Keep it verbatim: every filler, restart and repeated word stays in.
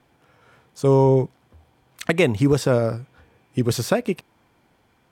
So again, he was a he was a psychic.